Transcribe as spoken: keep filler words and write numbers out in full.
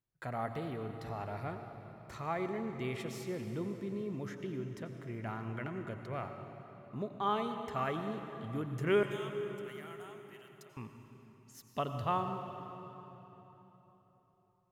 कराटेयोद्धारः Thailand देशस्य Lumpinee मुष्टियुद्धक्रीडाङ्गणं गत्वा muay Thai योद्धॄणां त्रयाणां विरुद्धं स्पर्धां